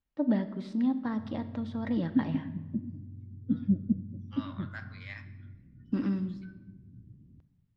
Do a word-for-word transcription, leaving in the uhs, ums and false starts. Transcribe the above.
Itu bagusnya pagi atau sore ya Kak ya? Oh, menurut aku ya. Mm-mm.